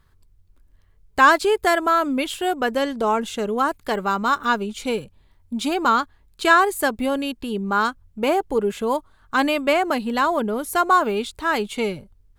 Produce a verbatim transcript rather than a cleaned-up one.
તાજેતરમાં મિશ્ર બદલ દોડ શરૂઆત કરવામાં આવી છે, જેમાં ચાર સભ્યોની ટીમમાં બે પુરુષો અને બે મહિલાઓનો સમાવેશ થાય છે.